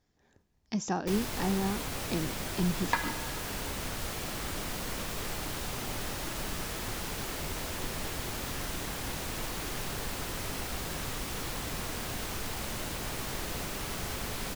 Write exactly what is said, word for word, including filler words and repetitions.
S L A, I R A, and M H B.